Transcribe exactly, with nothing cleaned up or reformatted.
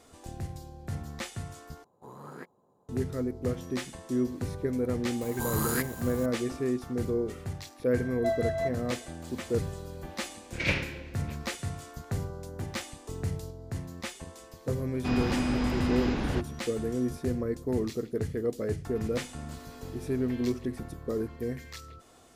ये खाली plastic tube, इसके अंदर हम ये माइक डाल देंगे। मैंने आगे से इसमें दो साइड में होल कर रखे हैं, आप उत्तर। अब हम इस लोहे को चिपका देंगे जिससे माइक को होल्ड करके रखेगा पाइप के अंदर। इसे भी हम ग्लू स्टिक से चिपका देते हैं।